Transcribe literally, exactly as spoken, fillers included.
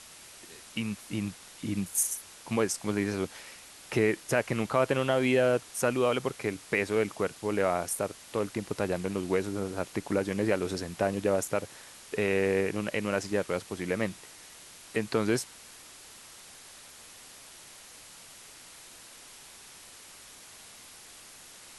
in- in- in- ¿cómo es? ¿Cómo se dice eso? Que, o sea, que nunca va a tener una vida saludable porque el peso del cuerpo le va a estar todo el tiempo tallando en los huesos, en las articulaciones y a los sesenta años ya va a estar eh, en una, en una silla de ruedas posiblemente. Entonces,